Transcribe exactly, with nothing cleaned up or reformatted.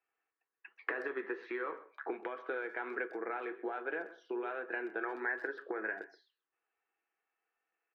Casa habitació composta de cambra, corral i quadra, solar de trenta-nou metres quadrats.